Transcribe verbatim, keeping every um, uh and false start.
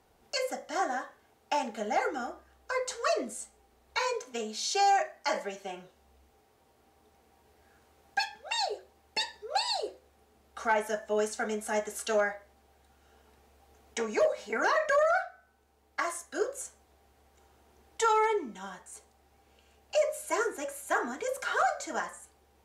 Isabella and Guillermo are twins, and they share everything. Pick me! Pick me! Cries a voice from inside the store. Do you hear that, Dora? Asks Boots. Dora nods. It sounds like someone is calling to us.